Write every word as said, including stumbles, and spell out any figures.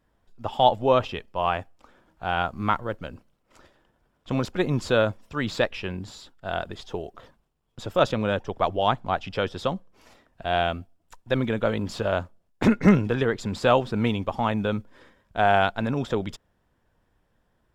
The Heart of Worship by uh, Matt Redman. So I'm going to split it into three sections, uh, this talk. So firstly I'm going to talk about why I actually chose the song. Um, then we're going to go into the lyrics themselves, the meaning behind them, uh, and then also we'll be